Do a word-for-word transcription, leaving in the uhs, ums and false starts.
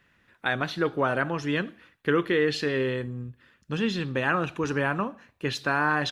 Además, si lo cuadramos bien, creo que es en... No sé si es en verano o después de verano, que está